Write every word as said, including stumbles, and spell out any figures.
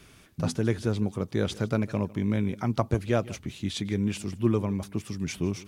Τα στελέχη της Δημοκρατίας θα ήταν ικανοποιημένοι αν τα παιδιά τους, π.χ. οι συγγενείς τους, δούλευαν με αυτούς τους μισθούς.